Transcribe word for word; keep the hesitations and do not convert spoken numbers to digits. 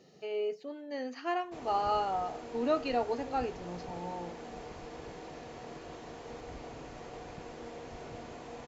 쏟는 사랑과 노력이라고 생각이 들어서